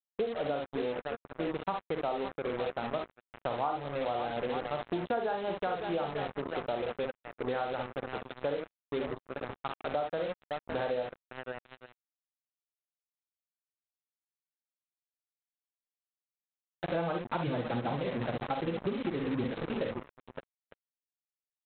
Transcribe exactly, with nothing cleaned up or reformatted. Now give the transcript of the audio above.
किस अदा की हक के ताल्लुक से रेडियो टाइमर सवाल होने वाला है, रेडियो हक पूछा जाएगा क्या किया हमने हकूक के ताल्लुक से, तो लिहाजा हम कोशिश करें कि हक अदा करें। धैर्य आप हमारे काम काम